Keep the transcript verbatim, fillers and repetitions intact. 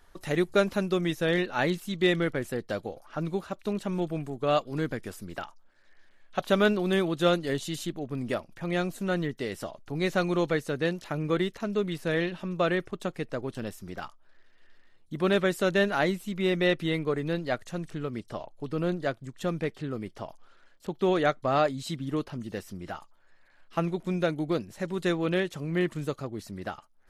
대륙간 탄도미사일 아이씨비엠을 발사했다고 한국합동참모본부가 오늘 밝혔습니다. 합참은 오늘 오전 열 시 십오 분경 평양 순안 일대에서 동해상으로 발사된 장거리 탄도미사일 한 발을 포착했다고 전했습니다. 이번에 발사된 아이씨비엠의 비행거리는 약 천 킬로미터, 고도는 약 육천백 킬로미터, 속도 약 마하 이십이로 탐지됐습니다. 한국 군 당국은 세부 재원을 정밀 분석하고 있습니다.